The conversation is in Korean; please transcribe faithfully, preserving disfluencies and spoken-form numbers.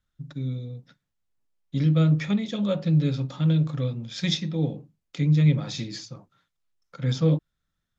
그 일반 편의점 같은 데서 파는 그런 스시도 굉장히 맛이 있어. 그래서